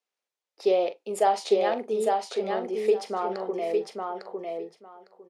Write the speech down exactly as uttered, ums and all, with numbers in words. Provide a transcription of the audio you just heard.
Che ins astga gnanc di che non di fetg mal cun el.